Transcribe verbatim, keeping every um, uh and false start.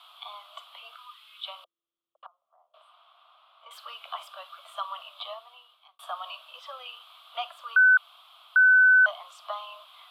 and people who genuinely become friends. This week I spoke with someone in Germany and someone in Italy. Next week, in Spain.